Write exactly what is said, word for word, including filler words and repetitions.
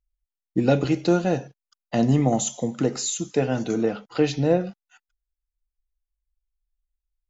Il abriterait un immense complexe souterrain de l'ère Brejnev.